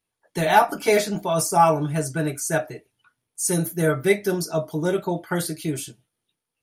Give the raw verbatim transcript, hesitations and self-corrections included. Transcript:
Their application for asylum has been accepted, since they are victims of political persecution.